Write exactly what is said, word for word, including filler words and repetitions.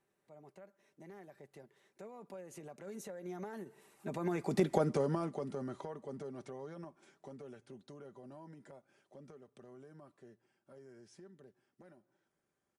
para mostrar de nada de la gestión. Entonces vos podés decir, la provincia venía mal, no podemos discutir cuánto de mal, cuánto de mejor, cuánto de nuestro gobierno, cuánto de la estructura económica, cuánto de los problemas que hay desde siempre. Bueno,